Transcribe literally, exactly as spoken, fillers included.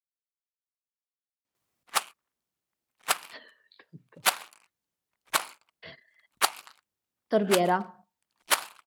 Torbiera.